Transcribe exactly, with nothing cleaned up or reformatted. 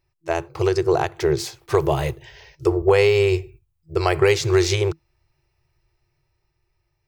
that political actors provide, the way the migration regime